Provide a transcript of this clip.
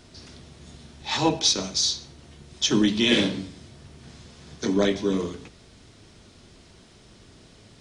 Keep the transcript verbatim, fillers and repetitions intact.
helps us to regain the right road.